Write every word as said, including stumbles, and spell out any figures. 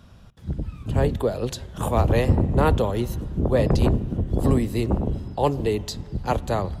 Rhaid gweld chwarae nad oedd wedyn flwyddyn ond nid ardal.